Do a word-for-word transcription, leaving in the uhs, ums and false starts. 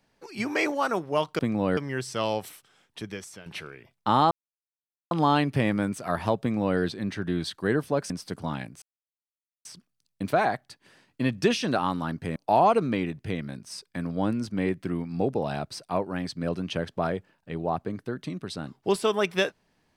You may want to welcome lawyer. yourself to this century. Online payments are helping lawyers introduce greater flexibility to clients. In fact, in addition to online payments, automated payments and ones made through mobile apps outranks mailed-in checks by a whopping thirteen percent. Well, so like that.